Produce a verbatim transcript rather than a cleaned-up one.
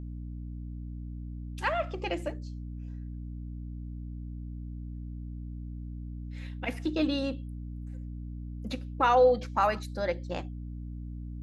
Ah, que interessante. Mas o que que ele... De qual, de qual editora que é?